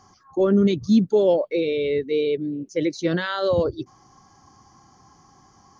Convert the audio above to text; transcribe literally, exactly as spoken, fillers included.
con un equipo eh, de, seleccionado y